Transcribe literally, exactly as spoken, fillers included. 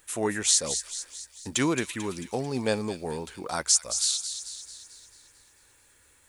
for yourself, and do it if you are the only man in the world who acts thus.